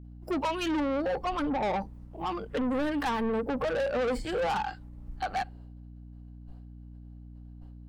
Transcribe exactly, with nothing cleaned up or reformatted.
กูก็ไม่รู้ก็มันบอกว่ามันเป็นเพื่อนกันแล้วกูก็เลยเออเชื่อแต่แบบ